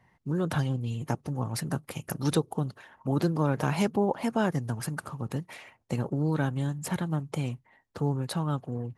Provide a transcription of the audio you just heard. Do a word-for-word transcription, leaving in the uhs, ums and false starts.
물론 당연히 나쁜 거라고 생각해. 그러니까 무조건 모든 걸 다 해보, 해봐야 된다고 생각하거든. 내가 우울하면 사람한테 도움을 청하고